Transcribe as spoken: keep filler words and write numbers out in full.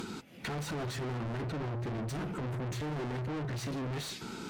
Cal seleccionar el mètode a utilitzar en funció del mètode que sigui més